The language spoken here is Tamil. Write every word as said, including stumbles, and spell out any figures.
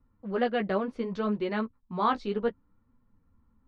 உலக டவுன் சிண்ட்ரோம் தினம் மார்ச் இருபத்